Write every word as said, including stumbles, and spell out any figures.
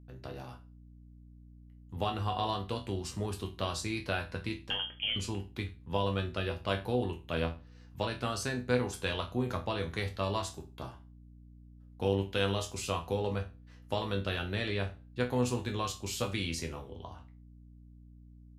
Vanha alan totuus muistuttaa siitä, että tittelkonsultti, valmentaja tai kouluttaja valitaan sen perusteella, kuinka paljon kehtaa laskuttaa. Kouluttajan laskussa on kolme, valmentajan neljä ja konsultin laskussa viisi nollaa.